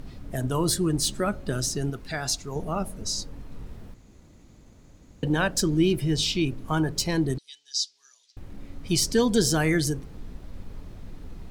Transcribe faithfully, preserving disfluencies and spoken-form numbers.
and those who instruct us in the pastoral office. Not to leave his sheep unattended in this world. He still desires that